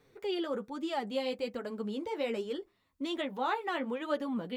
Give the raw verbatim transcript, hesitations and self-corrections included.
வாழ்க்கையில் ஒரு புதிய அத்தியாயத்தை தொடங்கும் இந்த வேளையில், நீங்கள் வாழ்நாள் முழுவதும் மகிழ்